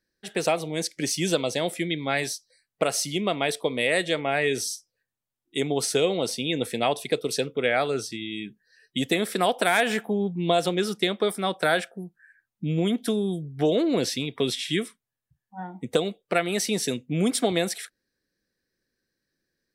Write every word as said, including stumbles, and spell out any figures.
pesar nos momentos que precisa, mas é um filme mais pra cima, mais comédia, mais emoção, assim, no final tu fica torcendo por elas e, e tem um final trágico, mas ao mesmo tempo é um final trágico muito bom, assim, positivo. Ah. Então, pra mim, assim, assim, muitos momentos que